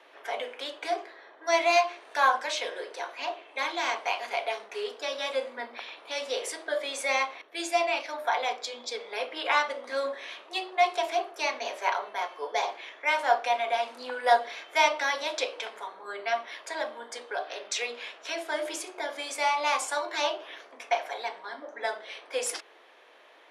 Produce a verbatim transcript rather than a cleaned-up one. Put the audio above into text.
phải được ký kết. Ngoài ra còn có sự lựa chọn khác, đó là bạn có thể đăng ký cho gia đình mình theo dạng Super Visa. Visa này không phải là chương trình lấy pê rờ bình thường, nhưng nó cho phép cha mẹ và ông bà của bạn ra vào Canada nhiều lần và có giá trị trong vòng mười năm, tức là Multiple Entry, khác với Visitor Visa là sáu tháng. Các bạn phải làm mới một lần thì